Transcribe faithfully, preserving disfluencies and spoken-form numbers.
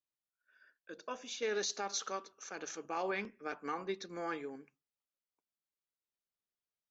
It offisjele startskot foar de ferbouwing waard moandeitemoarn jûn.